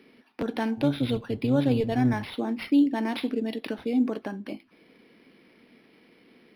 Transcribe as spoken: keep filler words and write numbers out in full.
Por tanto, sus objetivos ayudaron a Swansea ganar su primer trofeo importante.